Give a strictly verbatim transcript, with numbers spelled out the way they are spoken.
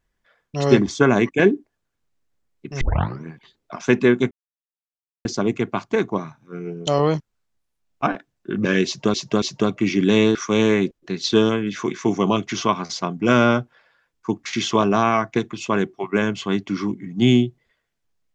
J'étais Ouais. le seul avec elle et puis, Mmh. heu, en fait, elle elle savait qu'elle partait, quoi, heu Ah ouais? Ouais, ben, c'est toi c'est toi c'est toi que je laisse, ouais, tu es seul, il faut il faut vraiment que tu sois rassembleur, il faut que tu sois là, quels que soient les problèmes, soyez toujours unis.